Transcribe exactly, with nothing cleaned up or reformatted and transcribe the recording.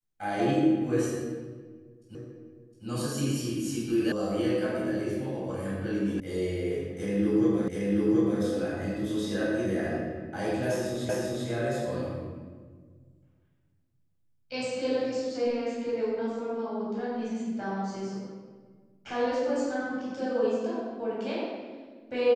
Ahí, pues, no sé si, si, si tu idea todavía el capitalismo o, por ejemplo, eliminar eh, el lucro, per- el lucro personal. En tu sociedad ideal, ¿hay clases, soci- clases sociales o no? Es que lo que sucede es que de una forma u otra necesitamos eso. Tal vez puede sonar un poquito egoísta, ¿por qué?